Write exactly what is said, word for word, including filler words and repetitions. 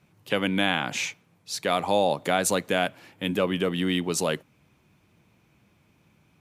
Kevin Nash, Scott Hall, guys like that in W W E was like,